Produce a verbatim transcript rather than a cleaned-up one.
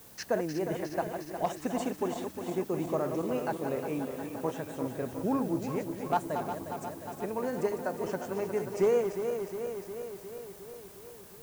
উস্কানি দিয়ে দেশে একটা অস্থিতিশীল পরিস্থিতি তৈরি করার জন্যই আসলে এই পোশাক শ্রমিকের ভুল বুঝিয়ে রাস্তায় তিনি বলেন যে পোশাক শ্রমিকদের যে